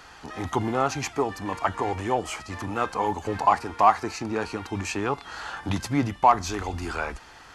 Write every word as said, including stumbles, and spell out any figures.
in combinatie gespeeld met accordeons, die toen net ook rond achtentachtig zijn die echt geïntroduceerd. En die twee die pakten zich al direct.